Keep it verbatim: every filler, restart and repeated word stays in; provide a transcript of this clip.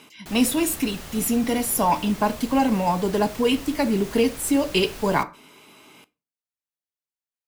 Nei suoi scritti si interessò in particolar modo della poetica di Lucrezio e Orazio.